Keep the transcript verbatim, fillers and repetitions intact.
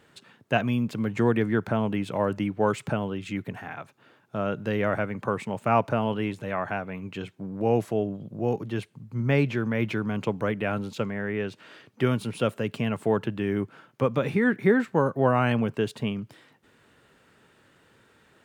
that means the majority of your penalties are the worst penalties you can have. Uh, they are having personal foul penalties. They are having just woeful, wo- just major, major mental breakdowns in some areas, doing some stuff they can't afford to do. But but here here's where, where I am with this team.